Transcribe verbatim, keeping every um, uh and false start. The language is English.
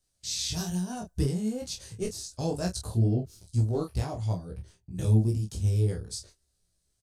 Shut up, bitch. It's, oh, that's cool. You worked out hard. Nobody cares.